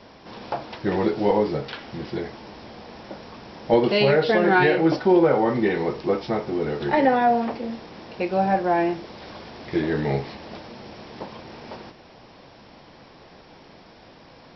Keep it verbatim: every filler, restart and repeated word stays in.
Here, what, what was that? Let me see. Oh, the okay, flashlight? Right. Yeah, it was cool that one game. Let's, let's not do it every game. I know, I want to. Okay, go ahead, Ryan. Okay, your move.